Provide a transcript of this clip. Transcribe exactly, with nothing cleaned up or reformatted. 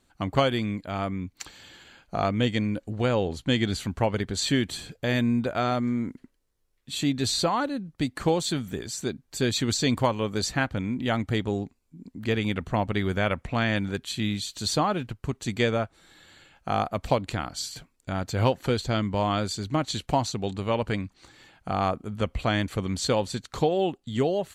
I'm quoting um, uh, Megan Wells. Megan is from Property Pursuit, and um, she decided because of this that uh, she was seeing quite a lot of this happen, young people getting into property without a plan, that she's decided to put together uh, a podcast uh, to help first home buyers as much as possible developing uh, the plan for themselves. It's called Your